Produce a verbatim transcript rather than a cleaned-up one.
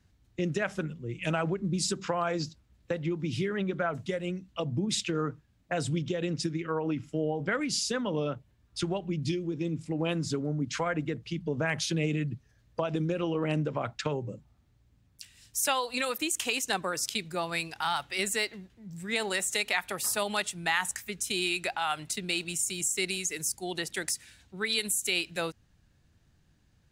indefinitely. And I wouldn't be surprised that you'll be hearing about getting a booster as we get into the early fall, very similar to what we do with influenza when we try to get people vaccinated by the middle or end of October. So, you know, if these case numbers keep going up, is it realistic after so much mask fatigue um, to maybe see cities and school districts reinstate those